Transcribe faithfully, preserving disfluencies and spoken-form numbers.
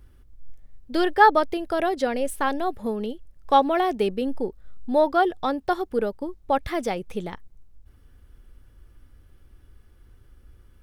ଦୁର୍ଗାବତୀଙ୍କର ଜଣେ ସାନ ଭଉଣୀ କମଳା ଦେବୀଙ୍କୁ ମୋଗଲ ଅନ୍ତଃପୁରକୁ ପଠାଯାଇଥିଲା ।